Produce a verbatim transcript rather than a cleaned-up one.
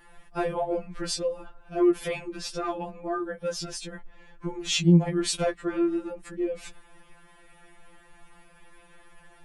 I own Priscilla. I would fain bestow on Margaret a sister, whom she might respect rather than forgive.